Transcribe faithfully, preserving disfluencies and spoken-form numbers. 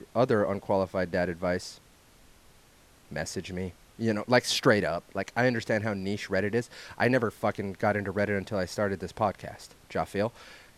other unqualified dad advice, message me. You know, like straight up. Like, I understand how niche Reddit is. I never fucking got into Reddit until I started this podcast. Ja feel?